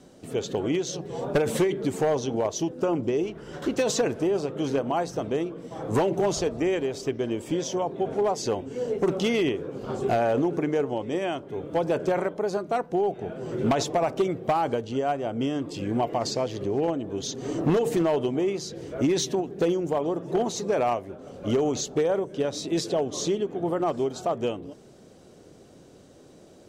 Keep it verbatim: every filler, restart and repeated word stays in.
Manifestou isso, prefeito de Foz do Iguaçu também, e tenho certeza que os demais também vão conceder este benefício à população, porque é, num primeiro momento pode até representar pouco, mas para quem paga diariamente uma passagem de ônibus, no final do mês, isto tem um valor considerável, e eu espero que este auxílio que o governador está dando